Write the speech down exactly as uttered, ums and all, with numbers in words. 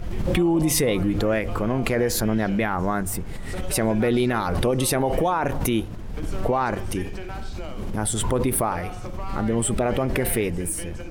più di seguito, ecco, non che adesso non ne abbiamo, anzi siamo belli in alto. Oggi siamo quarti, quarti ah, su Spotify, abbiamo superato anche Fedez.